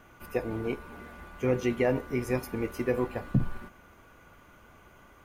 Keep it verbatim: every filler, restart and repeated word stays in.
Terminé, Joe Hajegan exerce le métier d'avocat.